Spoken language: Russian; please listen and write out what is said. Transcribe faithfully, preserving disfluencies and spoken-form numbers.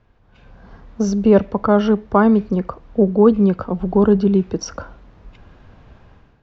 сбер покажи памятник угодник в городе липецк